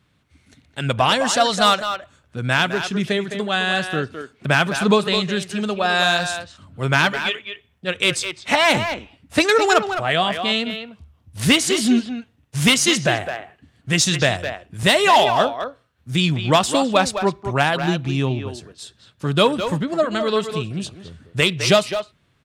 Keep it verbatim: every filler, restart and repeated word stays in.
And the buy or sell is not the Mavericks should be favorites in the West, or the Mavericks are the most dangerous team in the West, or the Mavericks. You know, it's, hey, think they're going to win a playoff game? This is this is bad. This is bad. They are the Russell Westbrook, Bradley Beal Wizards. For those, for people that remember those teams, they just